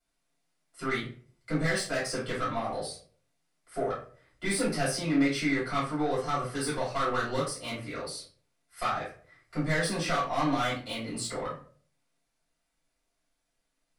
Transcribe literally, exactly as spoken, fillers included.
three. Compare specs of different models. four. Do some testing to make sure you're comfortable with how the physical hardware looks and feels. five. Comparison shop online and in store.